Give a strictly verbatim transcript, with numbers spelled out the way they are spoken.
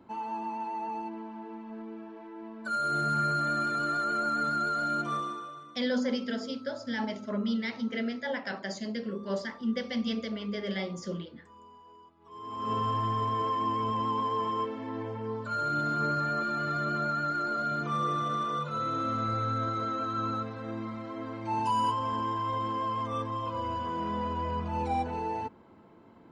En los eritrocitos, la metformina incrementa la captación de glucosa independientemente de la insulina.